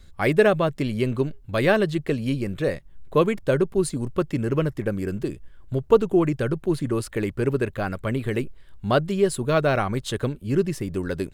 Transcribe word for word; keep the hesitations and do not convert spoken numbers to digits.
ஐதராபாத்தில் இயங்கும் பயாலஜிக்கல் இ என்ற கொவிட் தடுப்பூசி உற்பத்தி நிறுவனத்திடமிருந்து முப்பது கோடி தடுப்பூசி டோஸ்களை பெறுவதற்கான பணிகளை மத்திய சுகாதார அமைச்சகம் இறுதி செய்துள்ளது.